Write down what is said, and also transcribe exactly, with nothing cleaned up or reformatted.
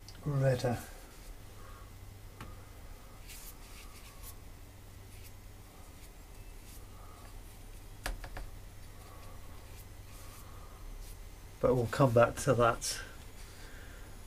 redder. But we'll come back to that